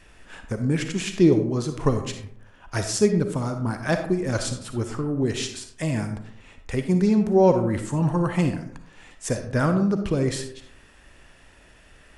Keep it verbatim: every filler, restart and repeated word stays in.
that Mister Steele was approaching, I signified my acquiescence with her wishes, and, taking the embroidery from her hand, sat down in the place